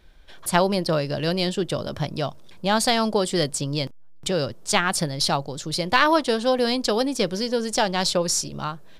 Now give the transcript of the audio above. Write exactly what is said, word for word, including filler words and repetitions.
财务面只有一个流年数久的朋友，你要善用过去的经验，就有加成的效果出现。大家会觉得说流年久，温妮姐不是就是叫人家休息吗？